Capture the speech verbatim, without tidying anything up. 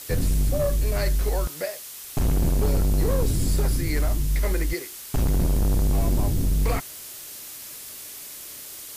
It's Fortnite quarterback. But you're a sussy and I'm coming to get it. Um, I'm